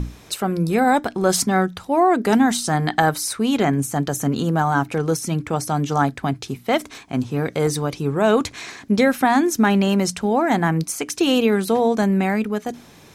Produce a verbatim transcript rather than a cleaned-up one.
From Europe, listener Tor Gunnarsson of Sweden sent us an email after listening to us on July twenty-fifth, and here is what he wrote. Dear friends, my name is Tor, and I'm sixty-eight years old and married with a